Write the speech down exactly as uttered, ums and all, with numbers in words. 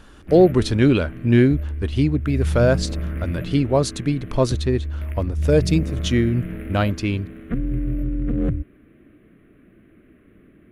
All Britannula knew that he would be the first and that he was to be deposited on the thirteenth of June nineteen